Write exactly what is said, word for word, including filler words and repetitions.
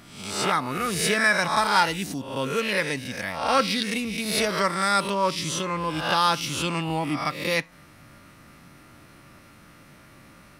Siamo noi insieme per parlare di Football duemilaventitré. Oggi il Dream Team si è aggiornato, ci sono novità, ci sono nuovi pacchetti.